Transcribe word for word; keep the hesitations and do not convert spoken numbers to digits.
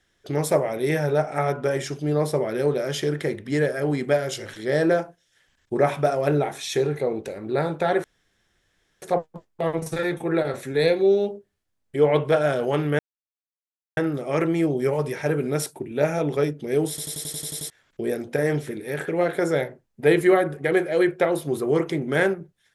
اتنصب عليها، لا قعد بقى يشوف مين نصب عليها، ولقاه شركة كبيرة قوي بقى شغالة، وراح بقى ولع في الشركة وانتقم لها، انت عارف طبعا زي كل افلامه. يقعد بقى وان مان ارمي، ويقعد يحارب الناس كلها لغاية ما يوصل وينتقم في الاخر، وهكذا يعني. ده في واحد جامد قوي بتاعه اسمه ذا وركينج مان،